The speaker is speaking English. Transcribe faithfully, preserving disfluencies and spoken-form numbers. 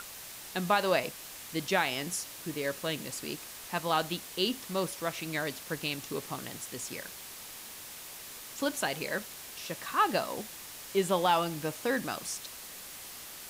And by the way, the Giants, who they are playing this week, have allowed the eighth most rushing yards per game to opponents this year. Flip side here, Chicago is allowing the third most.